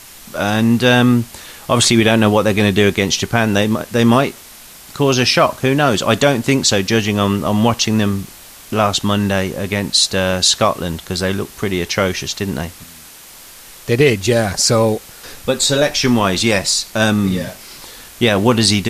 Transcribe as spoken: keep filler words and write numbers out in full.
and um, obviously we don't know what they're going to do against Japan. They might they might cause a shock. Who knows? I don't think so, judging on, on watching them last Monday against uh, Scotland, because they looked pretty atrocious, didn't they? They did, yeah. So, but selection wise, yes. Um, yeah. Yeah. What does he do?